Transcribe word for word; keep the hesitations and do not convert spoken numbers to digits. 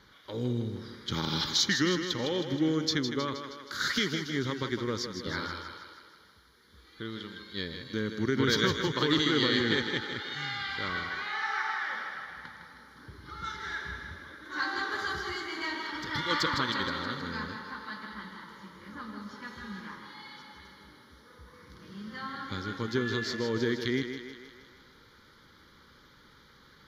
오, 자, 지금 저 무거운 체구가 크게 공중에서 한 바퀴 돌았습니다. 야. 그리고 좀 예, 네 모래를 모래를 많이, 많이. 예. 자. 두 번째 판입니다. 아, 권재훈 선수가 어제 개인